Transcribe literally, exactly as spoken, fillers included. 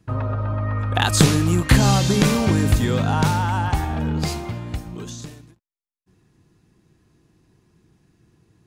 That's when you caught me with your eyes.